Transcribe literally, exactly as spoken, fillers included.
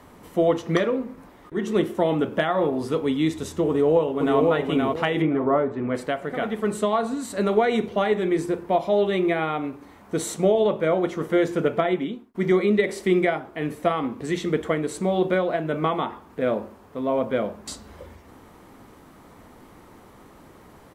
forged metal, originally from the barrels that we used to store the oil when the they were making, they were paving the roads in West Africa. A couple of different sizes, and the way you play them is that by holding um, the smaller bell, which refers to the baby, with your index finger and thumb positioned between the smaller bell and the mama bell, the lower bell.